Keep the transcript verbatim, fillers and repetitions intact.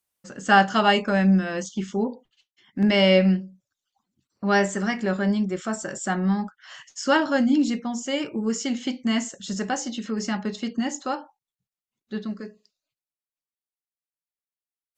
Ça, ça travaille quand même euh, ce qu'il faut. Mais ouais, c'est vrai que le running, des fois, ça, ça me manque. Soit le running, j'ai pensé, ou aussi le fitness. Je sais pas si tu fais aussi un peu de fitness, toi, de ton côté.